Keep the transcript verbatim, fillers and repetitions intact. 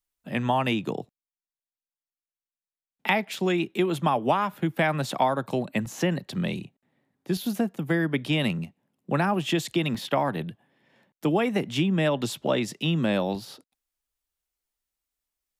in Monteagle. Actually, it was my wife who found this article and sent it to me. This was at the very beginning, when I was just getting started. The way that Gmail displays emails